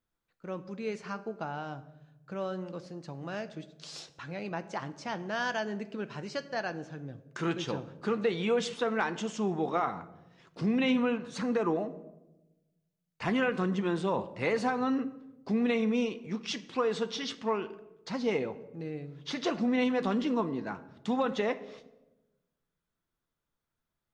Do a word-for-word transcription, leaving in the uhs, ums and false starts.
그런 불의의 사고가 그런 것은 정말 조, '방향이 맞지 않지 않나.'라는 느낌을 받으셨다라는 설명. 그렇죠. 그렇죠? 그런데 이월 십삼일 안철수 후보가 국민의힘을 상대로 단일화를 던지면서 대상은 국민의힘이 육십 퍼센트에서 칠십 퍼센트를 차지해요. 네. 실제로 국민의힘에 던진 겁니다. 두 번째,